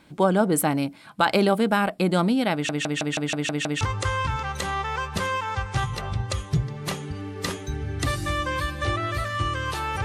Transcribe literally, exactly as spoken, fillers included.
بالا بزنه و علاوه بر ادامه روش